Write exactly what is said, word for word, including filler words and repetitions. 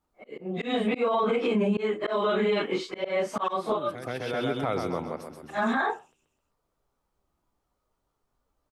düz bir yoldaki nehir de olabilir, işte sağ sol. Sen şelale tarzından bahsediyorsun. Aha.